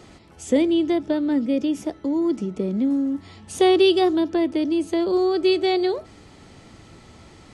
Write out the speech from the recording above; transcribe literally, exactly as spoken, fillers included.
ಸನಿದಪ ಮಗರಿ ಸ ಊದಿದನು, ಸರಿಗಮ ಪದನಿ ಸ ಊದಿದನು.